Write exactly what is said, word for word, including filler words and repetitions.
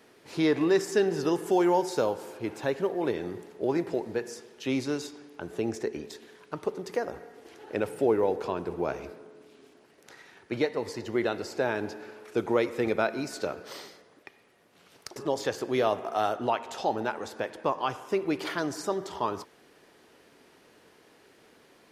He had listened, his little four-year-old self, he had taken it all in, all the important bits, Jesus and things to eat, and put them together in a four-year-old kind of way. But yet, obviously, to really understand the great thing about Easter, it's not just that we are uh, like Tom in that respect, but I think we can sometimes